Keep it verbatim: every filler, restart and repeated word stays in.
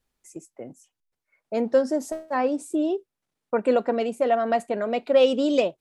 existencia. Entonces ahí sí, porque lo que me dice la mamá es que no me cree y dile,